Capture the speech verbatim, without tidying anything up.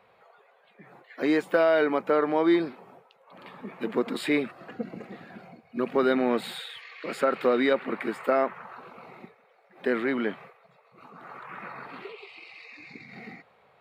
Ahí está el matador móvil de Potosí. No podemos pasar todavía porque está terrible.